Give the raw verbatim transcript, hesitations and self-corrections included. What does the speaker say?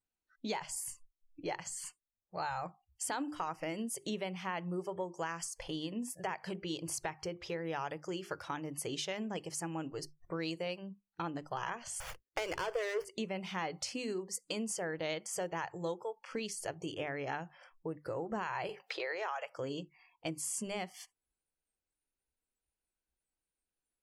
Yes. Yes. Wow. Some coffins even had movable glass panes that could be inspected periodically for condensation, like if someone was breathing on the glass. And others even had tubes inserted so that local priests of the area would go by periodically and sniff